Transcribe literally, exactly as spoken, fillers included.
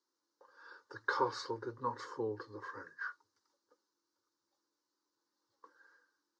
The castle did not fall to the French.